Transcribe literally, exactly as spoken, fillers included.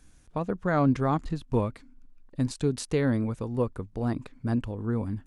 Father Brown dropped his book and stood staring with a look of blank mental ruin.